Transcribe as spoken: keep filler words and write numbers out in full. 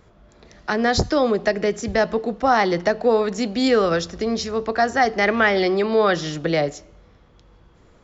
а на что мы тогда тебя покупали такого дебилова что ты ничего показать нормально не можешь блядь